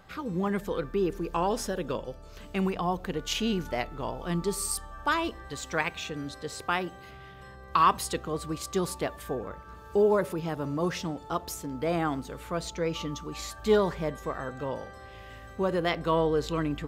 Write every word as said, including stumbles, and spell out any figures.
How wonderful it would be if we all set a goal and we all could achieve that goal. And despite distractions, despite obstacles, we still step forward. Or if we have emotional ups and downs or frustrations, we still head for our goal. Whether that goal is learning to